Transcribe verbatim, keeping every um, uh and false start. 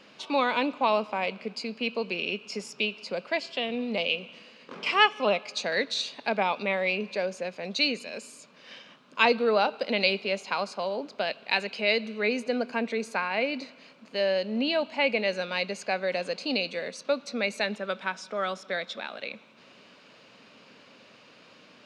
Much more unqualified could two people be to speak to a Christian, nay, Catholic church about Mary, Joseph, and Jesus. I grew up in an atheist household, but as a kid, raised in the countryside, the neo-paganism I discovered as a teenager spoke to my sense of a pastoral spirituality.